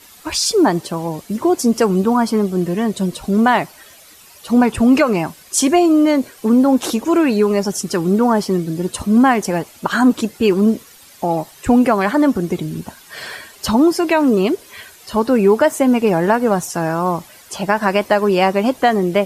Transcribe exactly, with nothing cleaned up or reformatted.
훨씬 많죠. 이거 진짜 운동하시는 분들은 전 정말 정말 존경해요. 집에 있는 운동 기구를 이용해서 진짜 운동하시는 분들은 정말 제가 마음 깊이 운, 어, 존경을 하는 분들입니다. 정수경님, 저도 요가쌤에게 연락이 왔어요. 제가 가겠다고 예약을 했다는데